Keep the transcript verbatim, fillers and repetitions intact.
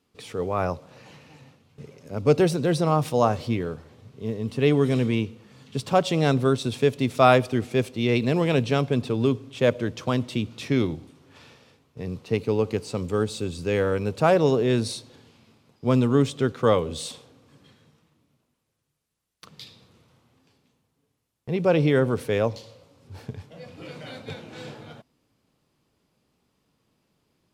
for a while. Uh, but there's, there's an awful lot here. And today we're going to be just touching on verses fifty-five through fifty-eight, and then we're going to jump into Luke chapter twenty-two and take a look at some verses there. And the title is When the Rooster Crows. Anybody here ever fail?